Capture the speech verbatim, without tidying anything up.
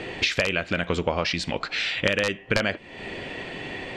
és fejletlenek azok a hasizmok. Erre egy remek